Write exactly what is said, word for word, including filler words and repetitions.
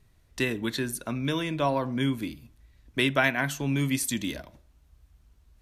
did, which is a million dollar movie made by an actual movie studio.